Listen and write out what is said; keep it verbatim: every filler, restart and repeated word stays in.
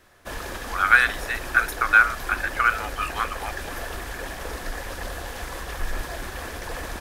Pour la réaliser, Amsterdam a naturellement besoin de renforts.